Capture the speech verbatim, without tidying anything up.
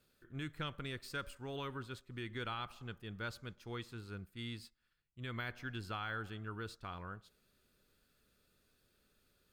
New company accepts rollovers. This could be a good option if the investment choices and fees, you know, match your desires and your risk tolerance.